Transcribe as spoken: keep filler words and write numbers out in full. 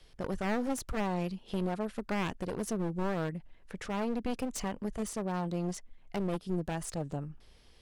But with all his pride, he never forgot that it was a reward for trying to be content with his surroundings and making the best of them.